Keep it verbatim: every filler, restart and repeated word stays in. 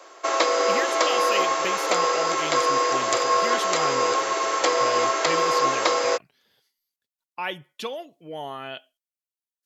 Here's what I'll say based on all the games we've played before. Here's what I'm looking for, okay? Maybe this will narrow it down. I don't want